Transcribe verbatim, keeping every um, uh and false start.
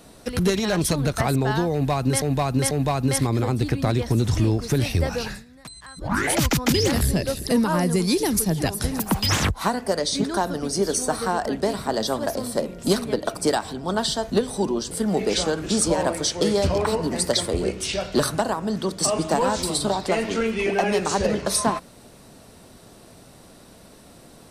دليل مصدق على الموضوع، ومن بعد نسمع ومن بعد نسمع ومن بعد نسمع من عندك التعليق وندخلوا في الحوار. بالآخر مع دليل مصدق. حركة رشيقة من وزير الصحة البارحة على جوهرة اف ام يقبل اقتراح المنشط للخروج في المباشر بزيارة فجائية لأحد المستشفيات. الخبر عمل دور تثبيتات في سرعة العقول وأمام عدم الإفصاح